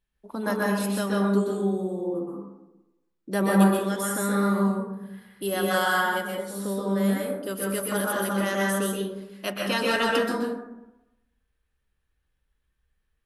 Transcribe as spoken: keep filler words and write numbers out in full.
quando a questão do, da manipulação, e ela reforçou, né? Que eu fiquei, eu falei, falei pra ela assim, é porque agora tudo